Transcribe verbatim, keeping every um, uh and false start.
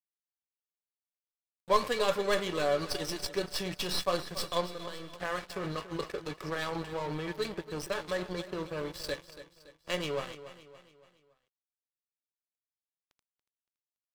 One thing I've already learned is it's good to just focus on the main character and not look at the ground while moving, because that made me feel very sick. Anyway.